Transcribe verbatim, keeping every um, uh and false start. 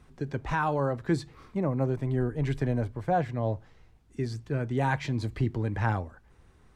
the, the power of, because, you know, another thing you're interested in as a professional is uh, the actions of people in power.